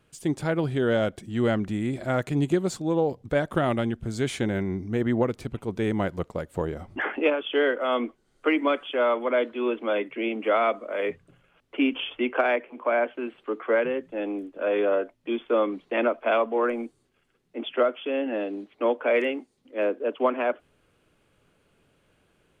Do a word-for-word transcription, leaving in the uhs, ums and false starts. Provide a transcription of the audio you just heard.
Interesting title here at U M D. Uh, can you give us a little background on your position and maybe what a typical day might look like for you? Yeah, sure. Um, pretty much uh, what I do is my dream job. I teach sea kayaking classes for credit, and I uh, do some stand-up paddleboarding instruction and snow kiting. Uh, that's one half